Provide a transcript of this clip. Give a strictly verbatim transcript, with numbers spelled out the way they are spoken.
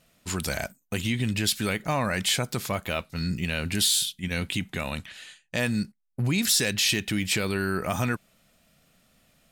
over that. Like you can just be like, all right, shut the fuck up and, you know, just, you know, keep going. And we've said shit to each other a hundred